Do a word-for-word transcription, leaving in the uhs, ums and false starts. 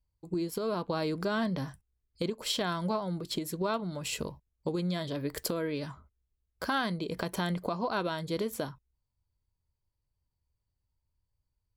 rw'eizooba rwa Uganda erikushangwa omu bukiizi bwa bumosho obw'enyanja Victoria kandi ekatandikwaho abangyereza